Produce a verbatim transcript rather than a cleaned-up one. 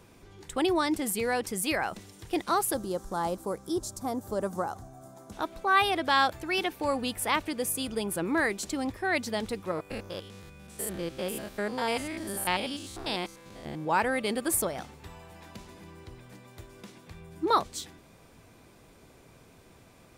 twenty-one to zero to zero can also be applied for each ten foot of row. Apply it about three to four weeks after the seedlings emerge to encourage them to grow. And water it into the soil. Mulch.